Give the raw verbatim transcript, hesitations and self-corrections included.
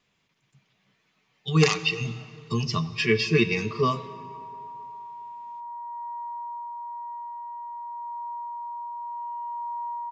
欧亚平蓬草是睡莲科